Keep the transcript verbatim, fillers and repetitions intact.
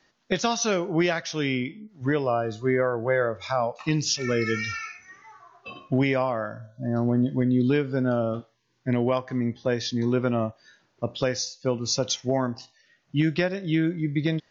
It's also, we actually realize, we are aware of how insulated we are. You know, when you, when you live in a in a welcoming place and you live in a, a place filled with such warmth, you get it. You you begin